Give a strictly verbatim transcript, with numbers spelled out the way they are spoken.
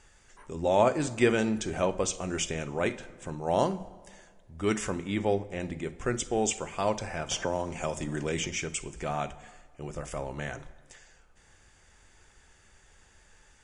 The law is given to help us understand right from wrong, good from evil, and to give principles for how to have strong, healthy relationships with God and with our fellow man.